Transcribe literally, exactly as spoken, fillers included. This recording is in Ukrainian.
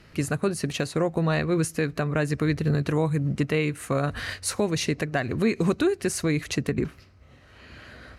який знаходиться під час уроку, має вивести там в разі повітряної тривоги дітей в сховище і так далі. Ви готуєте своїх вчителів?